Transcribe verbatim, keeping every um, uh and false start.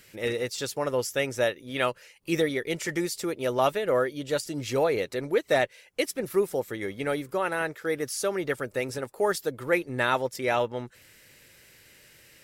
It's just one of those things that, you know, either you're introduced to it and you love it or you just enjoy it. And with that, it's been fruitful for you. You know, you've gone on, created so many different things. And of course, the great novelty album